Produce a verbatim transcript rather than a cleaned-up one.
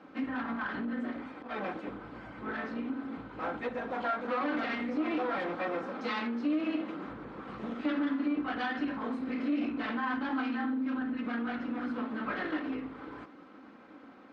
Bharatiya Janata party ज्यांची मुख्यमंत्री पदाची हौस पेटली त्यांना आता महिला मुख्यमंत्री बनवायची म्हणून स्वप्न पडायला लागली.